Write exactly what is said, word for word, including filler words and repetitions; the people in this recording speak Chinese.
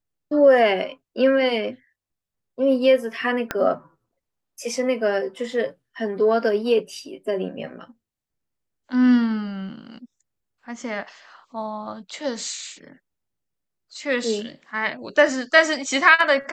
对，因为因为椰子它那个其实那个就是很多的液体在里面嘛。嗯，而且，哦，确实，确对，实，还我但是但是其他的